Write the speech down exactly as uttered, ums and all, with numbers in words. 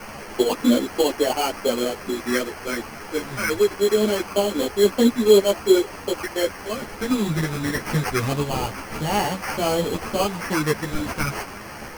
Sports, you know, sports their hearts better up to the other side. We're, we're doing our fun, though. So thank you very much for talking about flow. It's been a little bit of a minute since we had a last chat, so it's exciting to see that the new stuff